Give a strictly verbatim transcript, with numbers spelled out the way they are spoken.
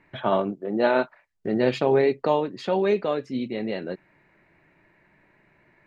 常人家人家稍微高稍微高级一点点的。